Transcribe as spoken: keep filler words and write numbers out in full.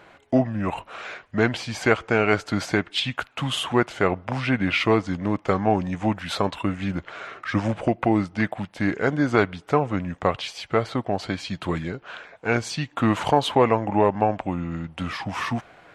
au mur. Même si certains restent sceptiques, tous souhaitent faire bouger les choses et notamment au niveau du centre-ville. Je vous propose d'écouter un des habitants venus participer à ce conseil citoyen, ainsi que François Langlois, membre de Chouf Chouf.